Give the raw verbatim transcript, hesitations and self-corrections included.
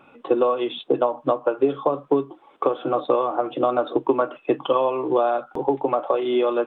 اطلاع اجتناب ناپذیر خواهد بود. کارشناسان همچنان از حکومت فدرال و حکومت‌های ایالتی